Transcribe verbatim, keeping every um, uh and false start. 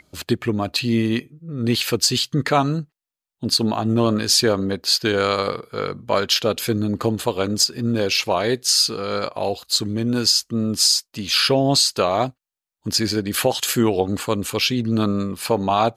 auf Diplomatie nicht verzichten kann. Und zum anderen ist ja mit der äh, bald stattfindenden Konferenz in der Schweiz äh, auch zumindestens die Chance da, und sie ist ja die Fortführung von verschiedenen Formaten,